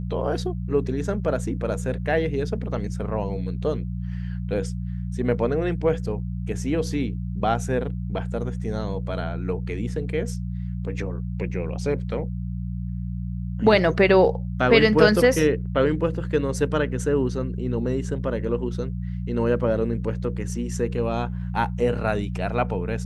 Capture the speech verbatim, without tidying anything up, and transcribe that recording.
todo eso lo utilizan para sí, para hacer calles y eso, pero también se roban un montón. Entonces, si me ponen un impuesto que sí o sí va a ser, va a estar destinado para lo que dicen que es, pues yo, pues yo lo acepto. Bueno, pero, Pago pero impuestos entonces, que, pago impuestos que no sé para qué se usan y no me dicen para qué los usan y no voy a pagar un impuesto que sí sé que va a erradicar la pobreza.